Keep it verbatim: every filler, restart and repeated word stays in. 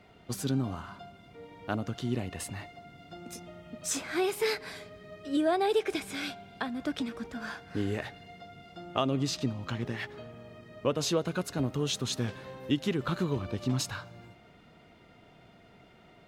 するのはあの時以来ですね。ち千早さん、言わないでください、あの時のことは。いいえ、あの儀式のおかげで私は高塚の当主として生きる覚悟ができました。